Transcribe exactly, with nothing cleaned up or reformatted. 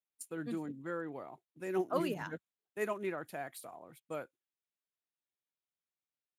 They're Mhm. doing very well. They don't Oh, need yeah. the they don't need our tax dollars, but